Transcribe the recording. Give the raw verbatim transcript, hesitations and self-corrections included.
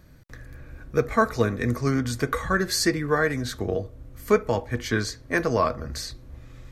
The parkland includes the Cardiff City Riding School, football pitches and allotments.